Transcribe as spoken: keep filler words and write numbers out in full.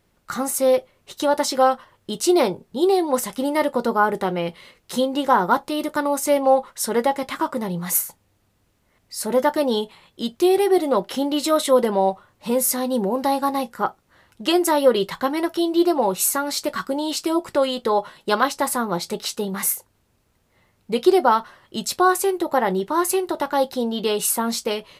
完成、引き渡しがいちねん、にねんも先になることがあるため、金利が上がっている可能性もそれだけ高くなります。それだけに、一定レベルの金利上昇でも返済に問題がないか、現在より高めの金利でも試算して確認しておくといいと山下さんは指摘しています。できれば いちパーセント から にパーセント 高い金利で試算して